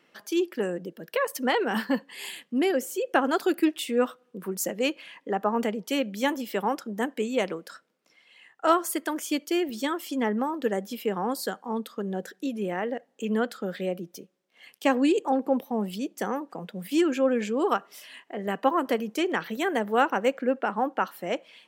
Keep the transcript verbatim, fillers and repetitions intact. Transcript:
articles, des podcasts même, mais aussi par notre culture. Vous le savez, la parentalité est bien différente d'un pays à l'autre. Or, cette anxiété vient finalement de la différence entre notre idéal et notre réalité. Car oui, on le comprend vite, hein, quand on vit au jour le jour, la parentalité n'a rien à voir avec le parent parfait,